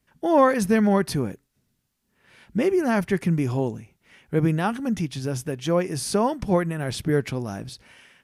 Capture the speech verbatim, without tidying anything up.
Or is there more to it? Maybe laughter can be holy. Rabbi Nachman teaches us that joy is so important in our spiritual lives